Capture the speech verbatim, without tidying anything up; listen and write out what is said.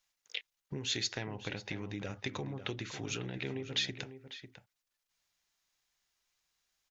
Un sistema operativo didattico molto diffuso nelle università.